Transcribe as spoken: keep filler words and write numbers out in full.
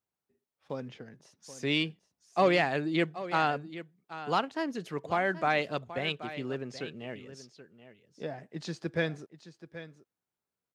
Flood insurance. Flood See? Insurance. Oh yeah, you're, oh, yeah. Um, you're, uh, a lot of times it's required times by it's required a bank by if you live in certain areas. Live in certain areas. Yeah, it just depends. It just depends